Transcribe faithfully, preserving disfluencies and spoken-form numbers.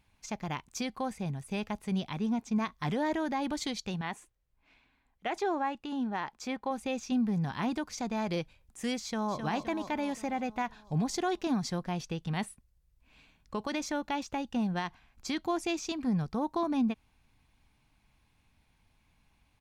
社から中高生の生活にありがちなあるあるを大募集しています。ラジオ ワイティーン は中高生新聞の愛読者である通称ワイタミから寄せられた面白い意見を紹介していきます。ここで紹介した意見は中高生新聞の投稿面で